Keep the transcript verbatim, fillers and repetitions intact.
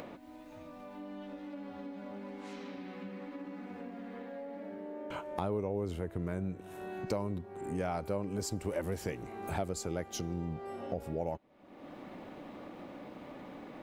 I would always recommend don't, yeah, don't listen to everything. Have a selection of what are